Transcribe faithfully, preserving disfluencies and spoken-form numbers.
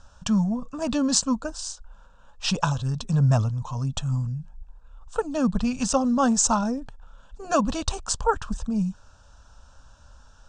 Do, my dear Miss Lucas," she added in a melancholy tone, "for nobody is on my side. Nobody takes part with me."